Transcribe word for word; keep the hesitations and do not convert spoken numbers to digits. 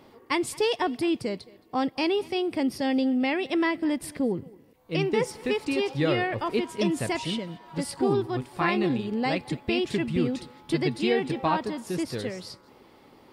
and stay updated on anything concerning Mary Immaculate School. In this fiftieth year of its inception, the school would finally like to pay tribute to the dear departed sisters.